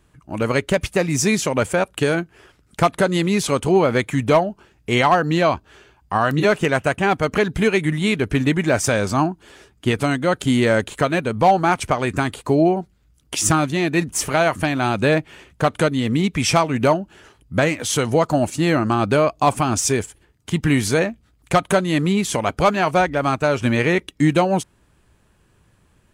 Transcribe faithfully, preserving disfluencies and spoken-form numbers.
On devrait capitaliser sur le fait que Kotkaniemi se retrouve avec Udon et Armia. Armia, qui est l'attaquant à peu près le plus régulier depuis le début de la saison, qui est un gars qui, euh, qui connaît de bons matchs par les temps qui courent, qui s'en vient aider le petit frère finlandais Kotkaniemi, puis Charles Hudon, ben, se voit confier un mandat offensif. Qui plus est, Kotkaniemi, sur la première vague d'avantage numérique, Hudon